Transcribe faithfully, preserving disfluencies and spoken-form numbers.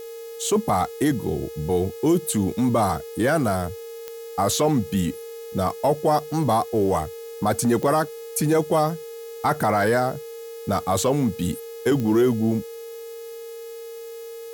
Super Eagles bụ otu mba ya na asọmpi na ọkwa mba ụwa ma tinyekwara tinyekwa akara ya na asọmpi egwuregwu